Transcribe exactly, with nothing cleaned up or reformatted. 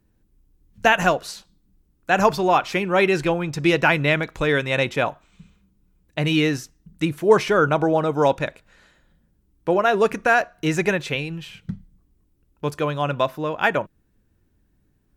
That helps. That helps a lot. Shane Wright is going to be a dynamic player in the N H L. And he is the for sure number one overall pick. But when I look at that, is it going to change what's going on in Buffalo? I don't.